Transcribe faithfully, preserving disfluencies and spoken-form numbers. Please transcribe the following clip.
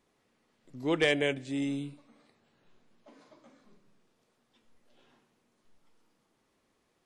good energy,